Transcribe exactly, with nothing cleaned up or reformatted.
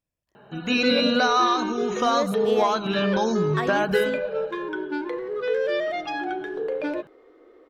الله فهو المهتد